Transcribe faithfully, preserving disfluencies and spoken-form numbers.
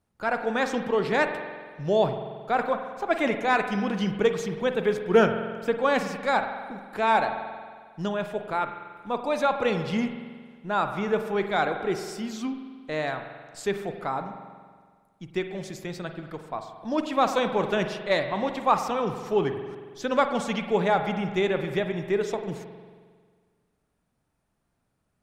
O cara começa um projeto, morre. O cara, sabe aquele cara que muda de emprego cinquenta vezes por ano? Você conhece esse cara? O cara não é focado. Uma coisa eu aprendi na vida foi, cara, eu preciso é, ser focado e ter consistência naquilo que eu faço. A motivação é importante? É, a motivação é um fôlego. Você não vai conseguir correr a vida inteira, viver a vida inteira só com